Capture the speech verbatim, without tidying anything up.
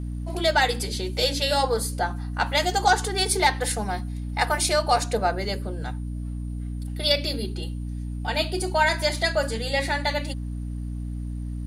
খুলে বাড়িতে সেইটাই সেই অবস্থা। আপনাকে তো কষ্ট দিয়েছিল একটা সময়, এখন সেও কষ্ট পাবে। দেখুন না, ক্রিয়েটিভিটি, অনেক কিছু করার চেষ্টা করছে রিলেশনটাকে ঠিক